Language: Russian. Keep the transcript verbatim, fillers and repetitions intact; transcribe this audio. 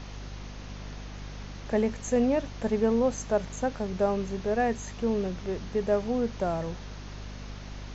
коллекционер привело старца когда он забирает скилл на бедовую тару